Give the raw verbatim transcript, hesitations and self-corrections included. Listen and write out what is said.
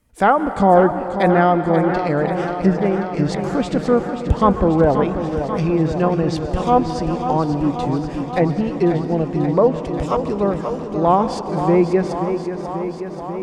Found the card, and now I'm going to air it. His name is Christopher Pomparelli. He is known as Pompsy on YouTube, and he is one of the most popular Las Vegas